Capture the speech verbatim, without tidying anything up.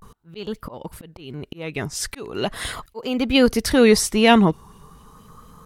villkor och för din egen skull. Och Indie Beauty tror ju stenhårt